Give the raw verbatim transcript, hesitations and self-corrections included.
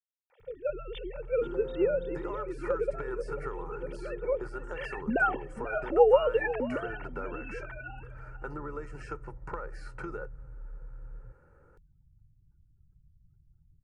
Curved band center lines is an excellent tool for identifying trend direction and the relationship of price to that